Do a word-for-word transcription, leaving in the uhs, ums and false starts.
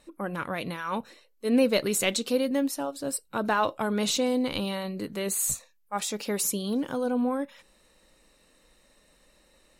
or not right now, then they've at least educated themselves as, about our mission and this foster care scene a little more.